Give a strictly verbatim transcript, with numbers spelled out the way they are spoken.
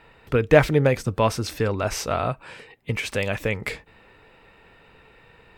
but it definitely makes the bosses feel less uh, interesting, I think.